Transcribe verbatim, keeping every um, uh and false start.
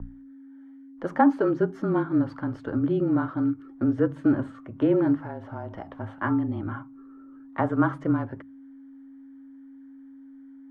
Das kannst du im Sitzen machen, das kannst du im Liegen machen. Im Sitzen ist es gegebenenfalls heute etwas angenehmer. Also mach's dir mal bequem.